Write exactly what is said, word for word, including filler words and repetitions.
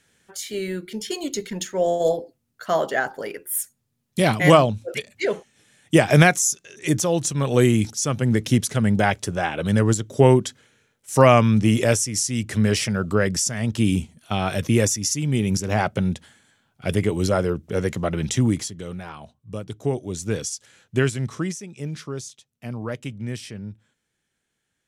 to continue to control college athletes. Yeah, and well, yeah, and that's it's ultimately something that keeps coming back to that. I mean, there was a quote from the S E C commissioner, Greg Sankey, uh, at the S E C meetings that happened, I think it was either, I think it might have been two weeks ago now, but the quote was this: "There's increasing interest and recognition